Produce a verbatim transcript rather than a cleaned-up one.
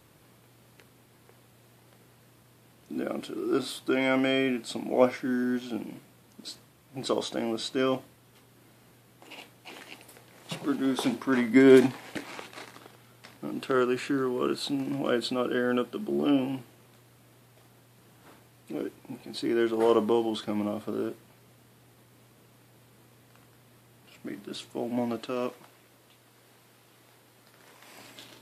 Down to this thing I made. It's some washers, and it's, it's all stainless steel. It's producing pretty good. Not entirely sure what it's why it's not airing up the balloon. But you can see there's a lot of bubbles coming off of it. Just made this foam on the top.